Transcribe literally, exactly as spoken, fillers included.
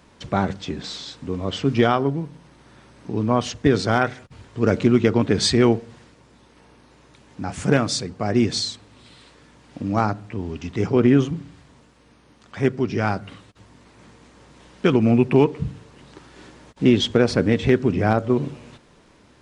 partes do nosso diálogo o nosso pesar por aquilo que aconteceu na França, em Paris, um ato de terrorismo repudiado pelo mundo todo e expressamente repudiado